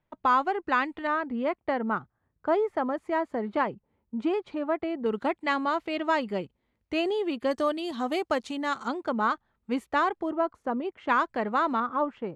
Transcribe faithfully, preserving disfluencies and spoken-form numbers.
Power પ્લાન્ટના રિએક્ટરમાં કઈ સમસ્યા સર્જાઈ, જે છેવટે દુર્ઘટનામાં ફેરવાઈ ગઈ, તેની વિગતોની હવે પછીના અંકમાં વિસ્તારપૂર્વક સમીક્ષા કરવામાં આવશે.